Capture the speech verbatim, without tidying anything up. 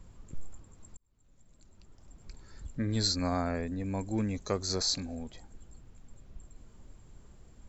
не знаю не могу никак заснуть